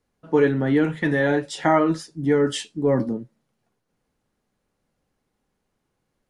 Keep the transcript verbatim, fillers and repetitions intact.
Por el mayor general Charles George Gordon.